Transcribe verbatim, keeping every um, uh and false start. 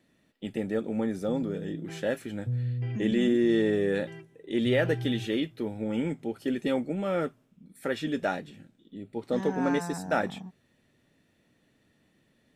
entendendo, humanizando os chefes, né? Ele, ele é daquele jeito ruim porque ele tem alguma fragilidade e, portanto, ah. alguma necessidade.